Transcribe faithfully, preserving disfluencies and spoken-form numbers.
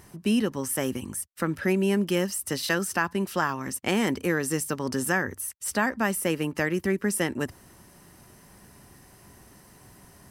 Beatable savings, from premium gifts to show-stopping flowers and irresistible desserts. Start by saving thirty-three percent with